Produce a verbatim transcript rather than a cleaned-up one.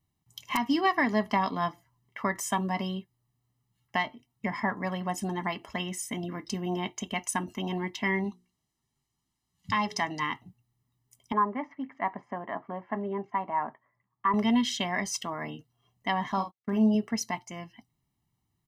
Have you ever lived out love towards somebody, but your heart really wasn't in the right place and you were doing it to get something in return? I've done that. And on this week's episode of Live from the Inside Out, I'm going to share a story that will help bring you perspective